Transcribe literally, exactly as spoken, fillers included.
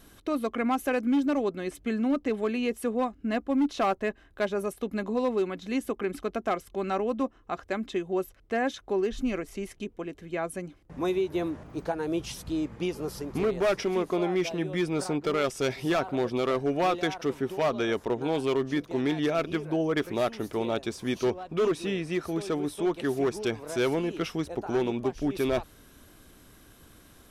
Хто, зокрема, серед міжнародної спільноти воліє цього не помічати, каже заступник голови Меджлісу кримсько-татарського народу Ахтем Чийгоз, теж колишній російський політв'язень. Ми бачимо економічні бізнес-інтереси. Як можна реагувати, що ФІФА дає прогноз заробітку мільярдів доларів на чемпіонаті світу? До Росії з'їхалися високі гості. Це вони пішли з поклоном до Путіна.